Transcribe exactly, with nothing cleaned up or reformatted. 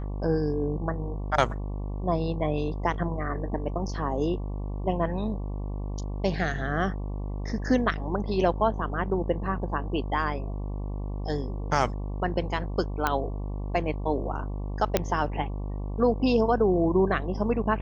เออมันครับในในการทำงานมันจำเป็นต้องใช้ดังนั้นไปหาคือคือหนังบางทีเราก็สามารถดูเป็นภาคภาษาอังกฤษได้เออครับมันเป็นการฝึกเราไปในตัวก็เป็นซาวด์แทร็กลูกพี่เขาก็ดูดูหนังนี่เขาไม่ดูภาค